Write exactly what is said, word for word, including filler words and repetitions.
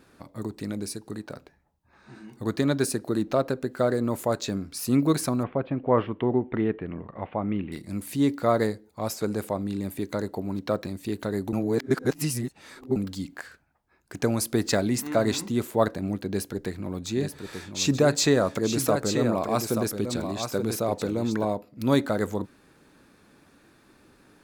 rutină de securitate. Rutină de securitate pe care ne-o facem singuri sau ne-o facem cu ajutorul prietenilor, a familiei. În fiecare astfel de familie, în fiecare comunitate, în fiecare grup, un geek, câte un specialist mm-hmm. care știe foarte multe despre tehnologie, despre tehnologie și de aceea trebuie să apelăm la astfel de specialiști, trebuie să apelăm la noi care vorbim